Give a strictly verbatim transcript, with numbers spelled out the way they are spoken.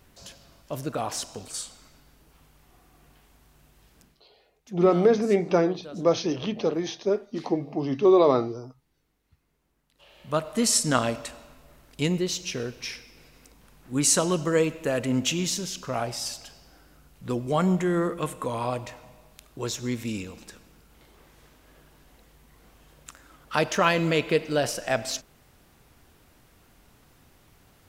of the Gospels. Durant més de vint anys va ser guitarrista i compositor de la banda. But this night, in this church, we celebrate that in Jesus Christ, the wonder of God was revealed. I try and make it less abstract.